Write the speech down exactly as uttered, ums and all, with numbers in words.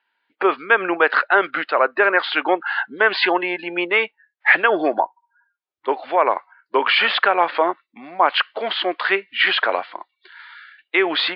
Ils peuvent même nous mettre un but à la dernière seconde, même si on est éliminé, donc voilà. Donc jusqu'à la fin, match concentré jusqu'à la fin. Et aussi,